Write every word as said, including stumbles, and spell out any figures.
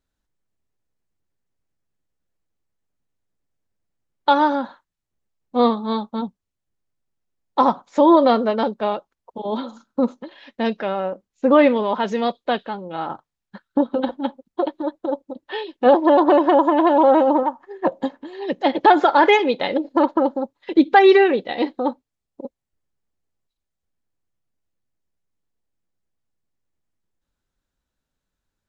ああ、うんうんうん。あ、そうなんだ。なんか、こうなんか、すごいもの始まった感が。え炭素あれみたいな。いっぱいいるみたいな。